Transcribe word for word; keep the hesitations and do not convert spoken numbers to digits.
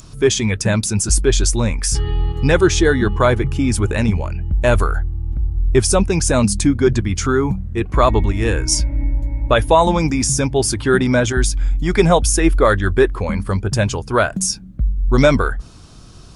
phishing attempts, and suspicious links. Never share your private keys with anyone, ever. If something sounds too good to be true, it probably is. By following these simple security measures, you can help safeguard your Bitcoin from potential threats. Remember,